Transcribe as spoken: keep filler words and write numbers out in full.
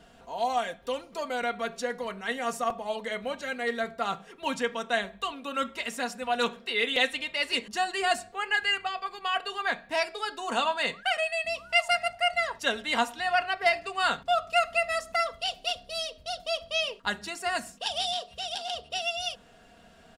ओए तुम तो मेरे बच्चे को नहीं हंसा पाओगे, मुझे नहीं लगता। मुझे पता है तुम दोनों कैसे हंसने वाले हो, तेरी ऐसी की तैसी। जल्दी हंस वरना तेरे पापा को मार दूंगा मैं, फेंक दूंगा दूर हवा में। अरे नहीं नहीं ऐसा मत करना, जल्दी हंस ले वरना फेंक दूंगा। ओके ओके मैं हंसता हूँ, अच्छे से हंस।